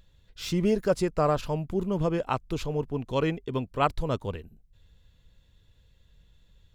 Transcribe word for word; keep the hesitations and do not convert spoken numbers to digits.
শিবের কাছে তাঁরা সম্পূর্ণভাবে আত্মসমর্পণ করেন এবং প্রার্থনা করেন।